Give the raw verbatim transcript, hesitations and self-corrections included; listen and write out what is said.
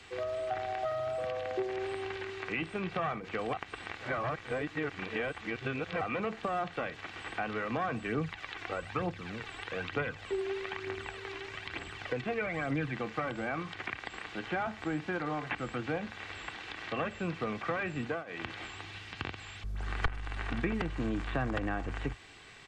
Eastern Time at your last hour, here to get in the minutes past eight. And we remind you that Bilton is best. Continuing our musical program, the Shaftesbury Theatre Orchestra presents selections from Crazy Days. Be listening each Sunday night at six.